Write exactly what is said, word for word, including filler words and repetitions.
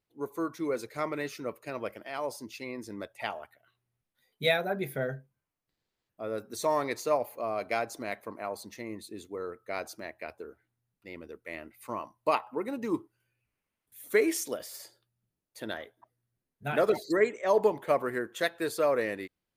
referred to as a combination of kind of like an Alice in Chains and Metallica. Yeah, that'd be fair. Uh, the, the song itself, uh, Godsmack from Alice in Chains, is where Godsmack got their name of their band from. But we're going to do Faceless tonight. Nice. Another great album cover here. Check this out, Andy.